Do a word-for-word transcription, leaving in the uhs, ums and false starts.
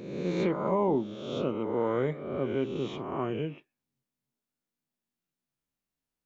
"Oh," said the boy, a bit disappointed.